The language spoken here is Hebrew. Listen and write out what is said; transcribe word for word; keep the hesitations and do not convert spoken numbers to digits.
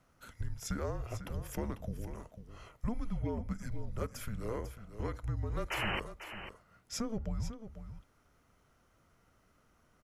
נמצאה התרופה לקורונה. לא מדובר באמונה תפילה, רק במנה תפילה. שר הבריאות